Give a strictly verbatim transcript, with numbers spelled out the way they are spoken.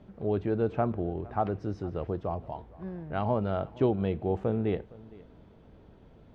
我觉得川普他的支持者会抓狂，嗯，然后呢，就美国分裂，